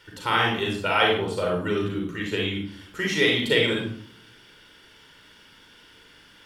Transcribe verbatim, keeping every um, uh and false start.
Your time is valuable, so I really do appreciate you appreciate you taking the